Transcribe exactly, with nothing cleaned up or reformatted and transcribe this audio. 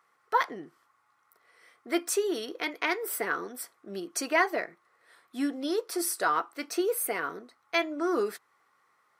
button. The T and N sounds meet together. You need to stop the T sound and move